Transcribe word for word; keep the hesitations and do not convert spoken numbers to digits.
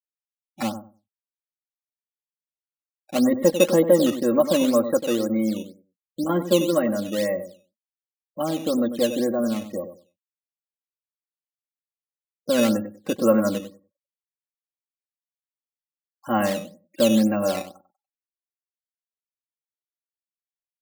ああめちゃくちゃ買いたいんですけど、まさに今おっしゃったように、マンション住まいなんで、マンションの規約でダメなんですよ。ダメなんです。ちょっとダメなんです。はい。残念ながら。